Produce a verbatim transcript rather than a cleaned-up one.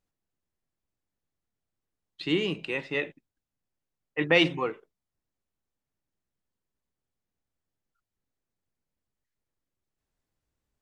Sí, que es cierto. El béisbol.